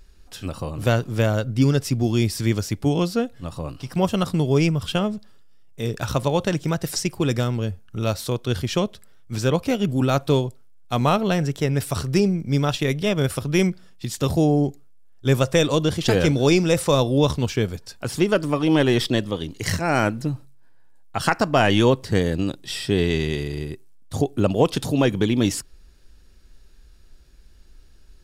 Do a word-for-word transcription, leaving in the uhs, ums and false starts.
נכון. וה, והדיון הציבורי סביב הסיפור הזה. נכון. כי כמו שאנחנו רואים עכשיו, החברות האלה כמעט הפסיקו לגמרי לעשות רכישות, וזה לא כי הרגולטור אמר להם, זה כי הם מפחדים ממה שיגיע, ומפחדים שיצטרכו לבטל עוד רכישה, כן. כי הם רואים לאיפה הרוח נושבת. אז סביב הדברים האלה יש שני דברים. אחד, אחת הבעיות הן שלמרות שתחום ההגבלים העסקיים,